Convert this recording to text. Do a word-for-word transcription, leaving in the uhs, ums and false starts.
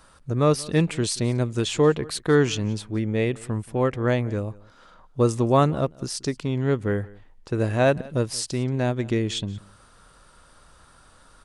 The most interesting of the short excursions we made from Fort Wrangell was the one up the Sticking River to the head of steam navigation.